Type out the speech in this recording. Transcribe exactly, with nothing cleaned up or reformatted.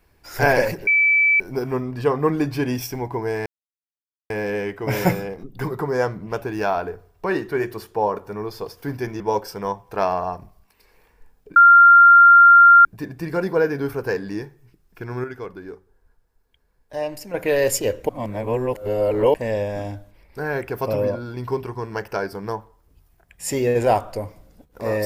Eh, non, diciamo, non leggerissimo come, eh, come, come- come materiale. Poi tu hai detto sport, non lo so, tu intendi box, no? Tra... Ti, ti ricordi qual è dei due fratelli? Che non me lo ricordo io. Eh, mi sembra che sì, è Pone, quello eh, lo- eh, Eh, che ha fatto eh, il- l'incontro con Mike Tyson, no? sì, esatto. Ah,